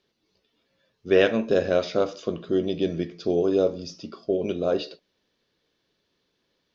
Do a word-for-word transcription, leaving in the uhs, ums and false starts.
Während der Herrschaft von Königin Victoria wies die Krone leicht